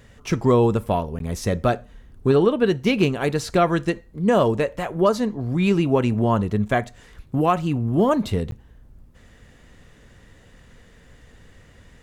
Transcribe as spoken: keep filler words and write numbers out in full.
to grow the following, I said. But with a little bit of digging, I discovered that no, that that wasn't really what he wanted. In fact, what he wanted